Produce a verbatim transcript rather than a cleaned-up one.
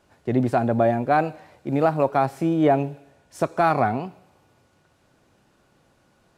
Jadi bisa Anda bayangkan inilah lokasi yang sekarang